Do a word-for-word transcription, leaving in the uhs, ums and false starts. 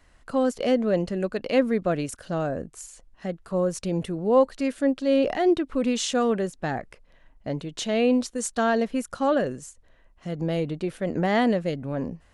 caused Edwin to look at everybody's clothes, had caused him to walk differently and to put his shoulders back, and to change the style of his collars, had made a different man of Edwin.